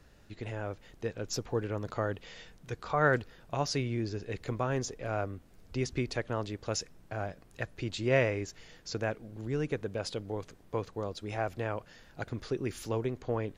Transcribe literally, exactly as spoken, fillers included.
you can have that's supported on the card. The card also uses, it combines um, D S P technology plus uh, F P G As, so that really get the best of both both worlds. We have now a completely floating point